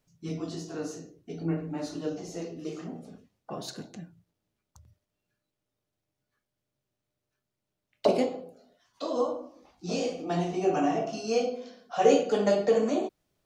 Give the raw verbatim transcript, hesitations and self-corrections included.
ये कुछ इस तरह से, एक मिनट मैं इसको जल्दी से लिख लूं, पॉज करते हैं, ठीक है। तो ये मैंने फिगर बनाया कि ये हर एक कंडक्टर में